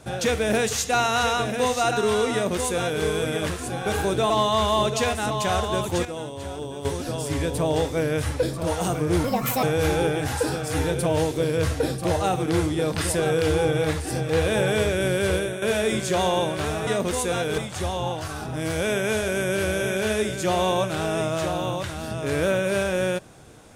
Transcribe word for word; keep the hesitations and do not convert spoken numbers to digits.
که بهشتم بود روی حسین، به خدا که نم کرده خدا زیر طاقه تو ابروی حسین، زیر طاقه تو ابروی حسین. ای جانم حسین، ای جانم